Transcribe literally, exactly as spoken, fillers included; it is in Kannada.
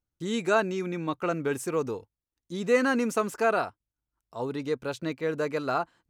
ಹೀಗಾ ನೀವ್ ನಿಮ್ ಮಕ್ಳನ್ ಬೆಳ್ಸಿರೋದು? ಇದೇನಾ ನಿಮ್ ಸಂಸ್ಕಾರ?! ಅವ್ರಿಗೆ ಪ್ರಶ್ನೆ ಕೇಳ್ದಾಗೆಲ್ಲ